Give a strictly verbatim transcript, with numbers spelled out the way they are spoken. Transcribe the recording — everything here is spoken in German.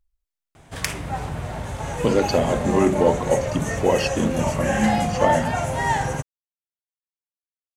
Rosetta hat null Bock auf die bevorstehende Familienfeier.